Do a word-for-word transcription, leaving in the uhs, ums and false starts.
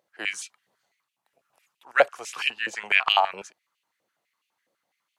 who's recklessly using their arms